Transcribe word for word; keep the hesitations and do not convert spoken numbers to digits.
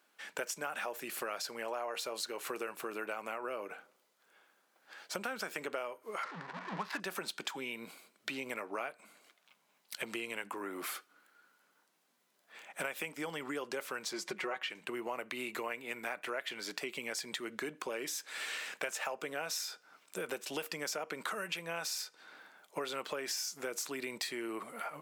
That's not healthy for us, and we allow ourselves to go further and further down that road. Sometimes I think about what's the difference between being in a rut and being in a groove. And I think the only real difference is the direction. Do we want to be going in that direction? Is it taking us into a good place that's helping us, that's lifting us up, encouraging us? Or is it a place that's leading to